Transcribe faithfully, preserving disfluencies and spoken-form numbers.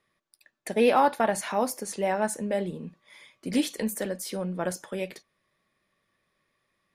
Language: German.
Drehort war das Haus des Lehrers in Berlin, die Lichtinstallation war das Projekt